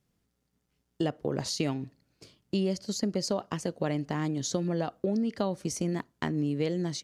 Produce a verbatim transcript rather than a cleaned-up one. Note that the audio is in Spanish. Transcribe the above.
la población. Y esto se empezó hace cuarenta años. Somos la única oficina a nivel nacional